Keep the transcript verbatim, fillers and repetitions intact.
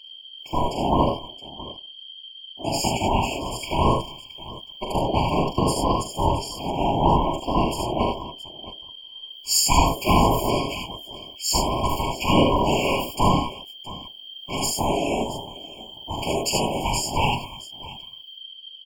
Continuously.